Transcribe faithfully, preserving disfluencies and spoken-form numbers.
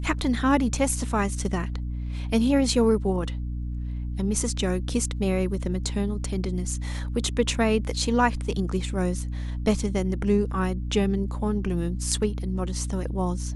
Captain Hardy testifies to that, and here is your reward." And Missus Joe kissed Mary with a maternal tenderness which betrayed that she liked the English rose better than the blue-eyed German cornbloom, sweet and modest though it was.